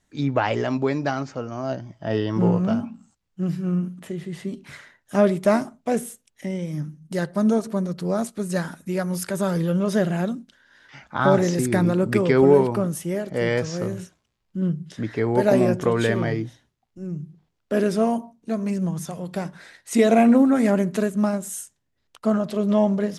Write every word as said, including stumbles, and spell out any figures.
y bailan buen dancehall, ¿no? Ahí en Bogotá. Ujú, ujú, sí, sí, sí. Ahorita, pues, eh, ya cuando, cuando tú vas, pues ya, digamos, Casablanca lo cerraron por Ah, el sí, vi, escándalo que vi hubo que con lo del hubo concierto y todo eso. eso. Mm, Vi que hubo Pero hay como un otros problema ahí. shows. Mm, Pero eso, lo mismo, o sea, acá cierran uno y abren tres más con otros nombres